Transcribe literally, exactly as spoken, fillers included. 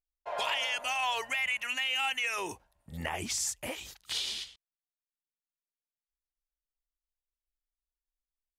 I am all ready to lay on you. Nice H.